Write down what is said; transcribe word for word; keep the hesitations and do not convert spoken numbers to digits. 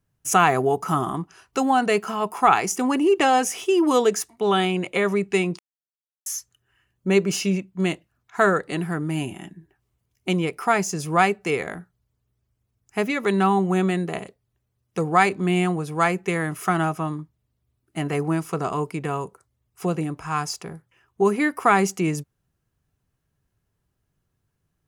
Messiah will come, the one they call Christ. And when he does, he will explain everything. Maybe she meant her and her man. And yet Christ is right there. Have you ever known women that the right man was right there in front of them and they went for the okie doke, for the imposter? Well, here Christ is.